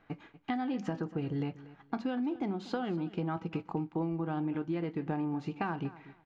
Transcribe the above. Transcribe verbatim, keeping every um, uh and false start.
E analizzato quelle. Naturalmente non sono le uniche note che compongono la melodia dei tuoi brani musicali.